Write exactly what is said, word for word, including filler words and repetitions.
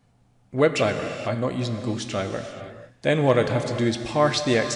WebDriver by not using GhostDriver. Then what I'd have to do is parse the X